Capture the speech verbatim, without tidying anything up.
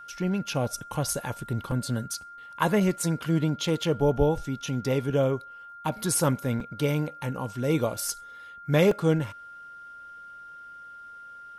streaming charts across the African continent. Other hits including Cheche Bobo featuring Davido, Up to Something, Gang and Of Lagos. Mayakun